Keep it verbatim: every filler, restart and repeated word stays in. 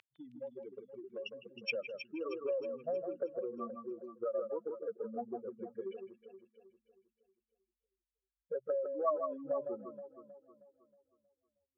модули должны включаться. Первый главный модуль, который у нас будет заработать, это модуль application. Это главный модуль